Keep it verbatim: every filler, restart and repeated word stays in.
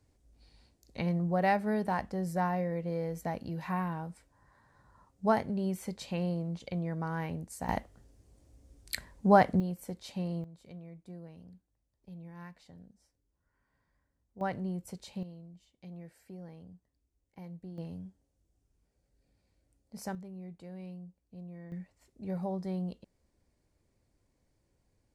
And whatever that desire it is that you have, what needs to change in your mindset? What needs to change in your doing, in your actions? What needs to change in your feeling and being? Is something you're doing in your, you're holding